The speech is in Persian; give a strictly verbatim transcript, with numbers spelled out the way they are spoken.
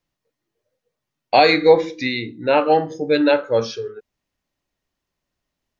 آی گفتی نه قوم خوبه نه کاشونه.